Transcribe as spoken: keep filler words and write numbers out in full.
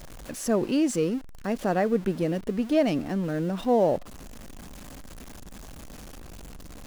It's so easy, I thought I would begin at the beginning and learn the whole.